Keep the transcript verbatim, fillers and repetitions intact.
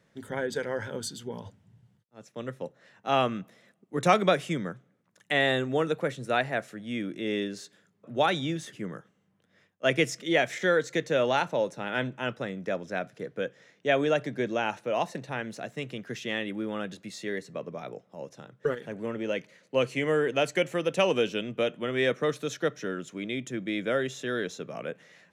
and cries at our house as well. That's wonderful. Um, we're talking about humor, and one of the questions I have for you is, why use humor? Like, it's, yeah, sure, it's good to laugh all the time. I'm, I'm playing devil's advocate, but yeah, we like a good laugh. But oftentimes, I think in Christianity, we want to just be serious about the Bible all the time. Right. Like, we want to be like, look, humor, that's good for the television, but when we approach the scriptures, we need to be very serious about it.